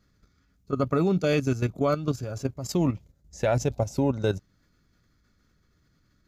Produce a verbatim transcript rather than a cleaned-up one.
Entonces la pregunta es, ¿desde cuándo se hace pasul? Se hace pasul desde